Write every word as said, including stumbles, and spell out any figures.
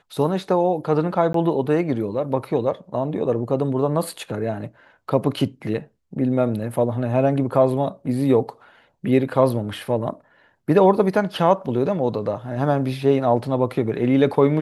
Sonra işte o kadının kaybolduğu odaya giriyorlar, bakıyorlar. Lan diyorlar bu kadın buradan nasıl çıkar yani? Kapı kilitli, bilmem ne falan. Hani herhangi bir kazma izi yok. Bir yeri kazmamış falan. Bir de orada bir tane kağıt buluyor değil mi odada? Hani hemen bir şeyin altına bakıyor böyle eliyle koymuş